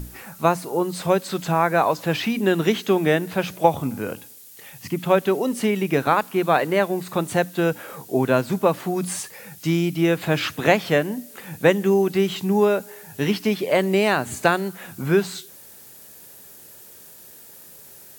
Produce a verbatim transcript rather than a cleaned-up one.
was uns heutzutage aus verschiedenen Richtungen versprochen wird. Es gibt heute unzählige Ratgeber, Ernährungskonzepte oder Superfoods, die dir versprechen, wenn du dich nur richtig ernährst, dann wirst